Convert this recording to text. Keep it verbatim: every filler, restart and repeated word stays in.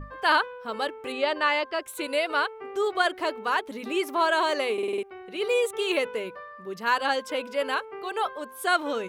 तऽ हमर प्रिय नायकक सिनेमा दू बरखक बाद रिलीज भऽ रहल अछि। रिलीज की हेतैक, बुझा रहल छैक जेना कोनो उत्सव होय।